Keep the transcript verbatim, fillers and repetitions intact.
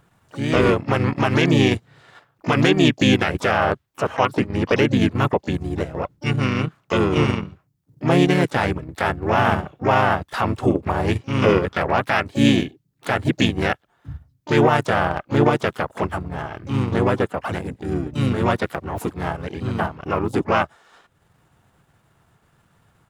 เออมันมันไม่มีมันไม่มีปีไหนจะสะท้อนสิ่งนี้ไปได้ดีมากกว่าปีนี้แล้วอ่ะเออไม่แน่ใจเหมือนกันว่าว่าทำถูกไหมเออแต่ว่าการที่การที่ปีเนี้ยไม่ว่าจะไม่ว่าจะกับคนทำงานไม่ว่าจะกับแผนกอื่นๆไม่ว่าจะกับน้องฝึกงานอะไรเองก็ตามเรารู้สึกว่า